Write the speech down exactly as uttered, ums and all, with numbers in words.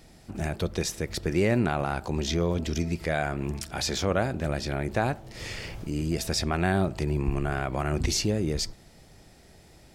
tot aquest expedient a la Comissió Jurídica Assessora de la Generalitat i esta setmana tenim una bona notícia i és